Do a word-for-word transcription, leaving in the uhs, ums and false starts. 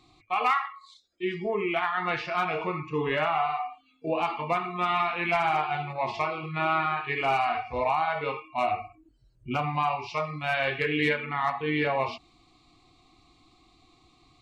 طلع يقول الأعمش أنا كنت وياه وأقبلنا إلى أن وصلنا إلى تراب الطرف. لما وصلنا قال لي يا ابن عطية وصل